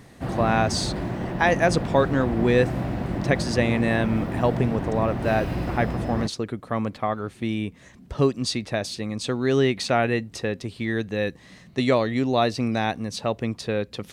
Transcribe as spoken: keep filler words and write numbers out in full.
class as a partner with Texas A and M, helping with a lot of that high-performance liquid chromatography potency testing. And so really excited to, to hear that, that y'all are utilizing that and it's helping to, to